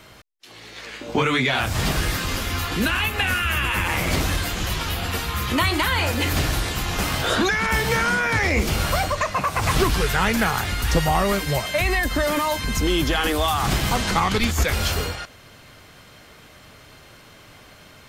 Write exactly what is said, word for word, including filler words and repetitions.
What do we got? Nine nine! Nine nine! Nine nine! Brooklyn Nine-Nine, tomorrow at one. Hey there, criminal. It's me, Johnny Law. On Comedy Central.